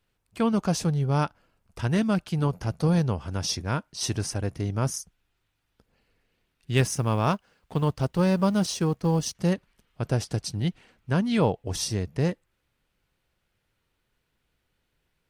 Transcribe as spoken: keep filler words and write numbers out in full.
今日の箇所には種まきの例えの話が記されています。イエス様はこの例え話を通して私たちに何を教えて